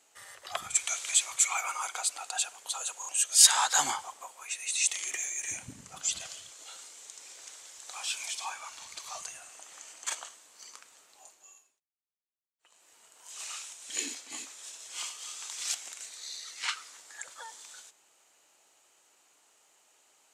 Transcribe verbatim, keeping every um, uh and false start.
Şu dört beşe bak, şu hayvanın arkasında taşa bak, sadece boynuzu gözüküyor. Sağda mı? Bak bak bak işte işte, işte yürüyor yürüyor. Bak işte. Taşın üstü hayvan doldu kaldı ya.